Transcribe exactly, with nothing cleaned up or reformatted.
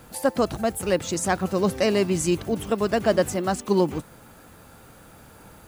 ოცდათოთხმეტ წლებში საქართველოს ტელევიზიით უძღვებოდა გადაცემას გლობუსი.